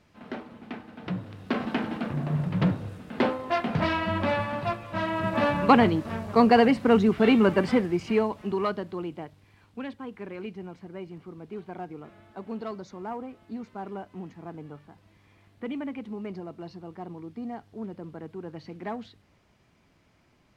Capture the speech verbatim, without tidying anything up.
Bona nit. Com cada vespre els hi oferim la tercera edició d'Olot Actualitat, un espai que realitzen els serveis informatius de Ràdio Olot. A control de Sol Laure i us parla Montserrat Mendoza. Tenim en aquests moments a la plaça del Carme Olotina una temperatura de set graus